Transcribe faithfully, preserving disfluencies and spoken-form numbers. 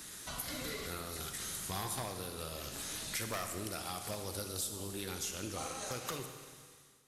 呃，王浩这个直板红打，包括它的速度力量旋转会更。